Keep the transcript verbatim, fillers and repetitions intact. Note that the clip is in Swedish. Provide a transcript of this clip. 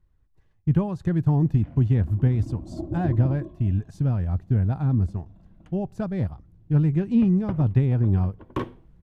Idag ska vi ta en titt på Jeff Bezos, ägare till Sverigeaktuella Amazon. Och observera, jag lägger inga värderingar